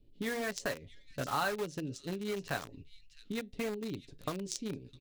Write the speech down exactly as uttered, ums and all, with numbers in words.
Hearing I say that I was in this Indian town, he obtained leave to come and see me,